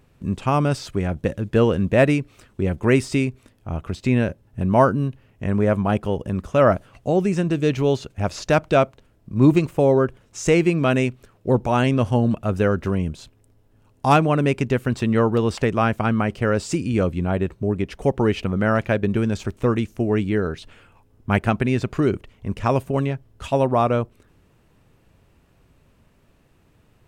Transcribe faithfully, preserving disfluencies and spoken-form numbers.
and Thomas. We have Be- Bill and Betty. We have Gracie, uh, Christina and Martin, and we have Michael and Clara. All these individuals have stepped up, moving forward, saving money, or buying the home of their dreams. I want to make a difference in your real estate life. I'm Mike Harris, C E O of United Mortgage Corporation of America. I've been doing this for thirty-four years. My company is approved in California, Colorado,